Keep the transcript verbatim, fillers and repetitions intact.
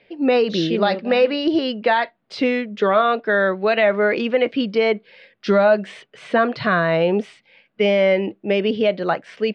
Maybe. She like maybe it. he got too drunk or whatever. Even if he did drugs sometimes, then maybe he had to like sleep